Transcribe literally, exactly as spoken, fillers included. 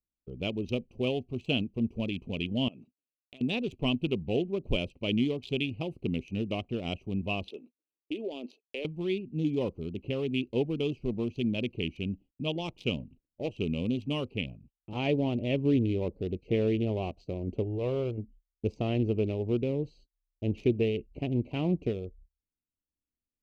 That was up twelve percent from twenty twenty-one. And that has prompted a bold request by New York City Health Commissioner Doctor Ashwin Vasan. He wants every New Yorker to carry the overdose-reversing medication naloxone, also known as Narcan. I want every New Yorker to carry naloxone to learn the signs of an overdose, and should they encounter